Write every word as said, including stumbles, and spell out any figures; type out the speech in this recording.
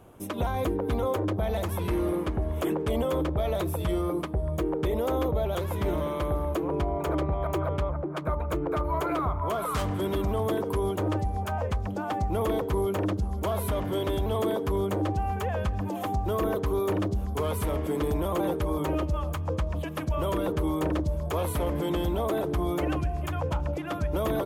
Life, you know, balance you. You know, balance you. You know, balance you. What's happening? Nowhere cool. Nowhere cool. What's happening? Nowhere cool. Nowhere cool. What's happening? Nowhere cool. Nowhere cool. What's happening? Nowhere cool. Nowhere